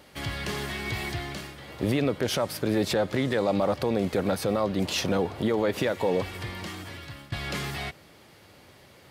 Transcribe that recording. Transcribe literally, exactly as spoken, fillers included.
Vină pe șaptesprezece aprilie la Maratonul Internațional din Chișinău. Eu voi fi acolo.